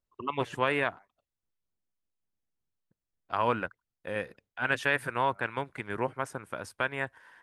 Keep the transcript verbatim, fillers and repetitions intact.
ظلمه شويه. هقول لك. آه، انا شايف ان هو كان ممكن يروح مثلا في اسبانيا،